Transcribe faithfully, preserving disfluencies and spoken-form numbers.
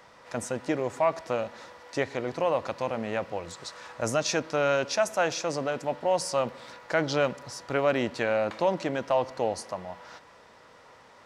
Констатирую факт тех электродов, которыми я пользуюсь. Значит, часто еще задают вопрос, как же приварить тонкий металл к толстому.